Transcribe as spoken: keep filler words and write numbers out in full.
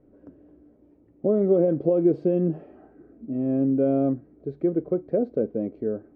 We're going to go ahead and plug this in and uh, just give it a quick test, I think, here.